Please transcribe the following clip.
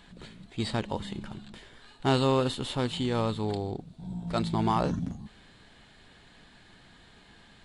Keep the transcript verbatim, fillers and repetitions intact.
wie es halt aussehen kann. Also es ist halt hier so ganz normal.